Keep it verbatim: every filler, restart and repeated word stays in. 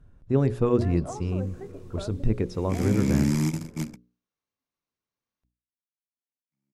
The only foes he had seen were some pickets along the riverbank.